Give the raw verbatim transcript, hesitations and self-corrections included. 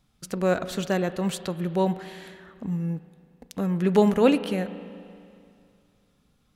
с тобой обсуждали о том, что в любом, в любом ролике